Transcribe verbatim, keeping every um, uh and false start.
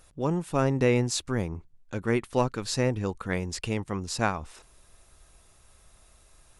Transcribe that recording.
One fine day in spring, a great flock of sandhill cranes came from the south.